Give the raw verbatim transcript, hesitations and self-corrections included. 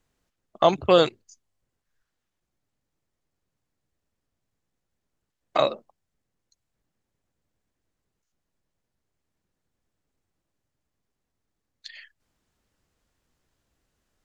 I'm putting. Uh,